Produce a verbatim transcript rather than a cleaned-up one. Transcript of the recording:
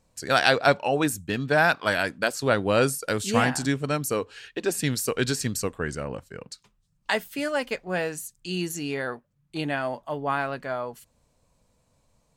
So, like, I, I've always been that. Like I, that's who I was. I was trying yeah. to do for them. So it just seems so. It just seems so crazy out of left field. I feel like it was easier, you know, a while ago